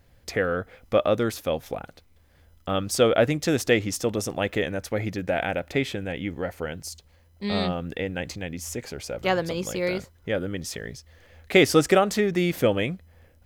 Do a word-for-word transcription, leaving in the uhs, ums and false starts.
terror, but others fell flat. Um, so I think to this day he still doesn't like it, and that's why he did that adaptation that you referenced mm. um, in nineteen ninety-six or seven. Yeah, the miniseries. Like yeah, the miniseries. Okay, so let's get on to the filming.